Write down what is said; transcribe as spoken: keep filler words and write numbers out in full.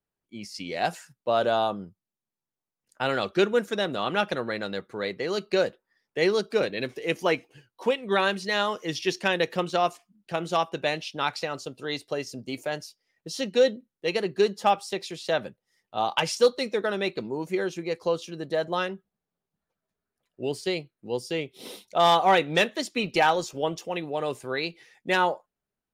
E C F. But um, I don't know. Good win for them, though. I'm not going to rain on their parade. They look good. They look good. And if, if like Quentin Grimes now is just kind of comes off, comes off the bench, knocks down some threes, plays some defense, this is a good, they got a good top six or seven. Uh, I still think they're going to make a move here as we get closer to the deadline. We'll see. We'll see. Uh, all right. Memphis beat Dallas one twenty to one oh three. Now,